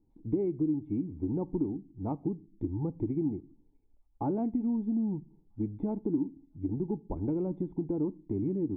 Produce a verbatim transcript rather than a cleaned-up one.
Day గురించి విన్నప్పుడు నాకు దిమ్మ తిరిగింది. అలాంటి రోజును విద్యార్థులు ఎందుకు పండగలా చేసుకుంటారో తెలియలేదు.